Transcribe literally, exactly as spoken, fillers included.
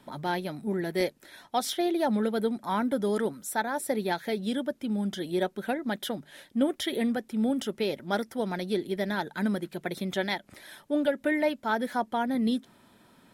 அபாயம் உள்ளது. ஆஸ்திரேலியா முழுவதும் ஆண்டுதோறும் சராசரியாக இருபத்தி மூன்று இறப்புகள் மற்றும் நூற்று எண்பத்தி மூன்று பேர் மருத்துவமனையில் இதனால் அனுமதிக்கப்படுகின்றனர். உங்கள் பிள்ளை பாதுகாப்பான நீ